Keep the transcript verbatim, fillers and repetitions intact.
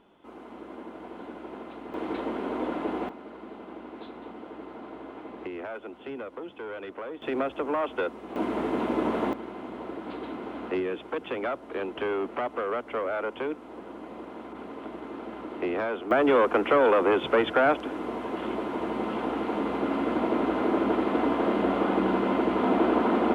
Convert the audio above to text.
He hasn't seen a booster anyplace. He must have lost it. He is pitching up into proper retro attitude. He has manual control of his spacecraft.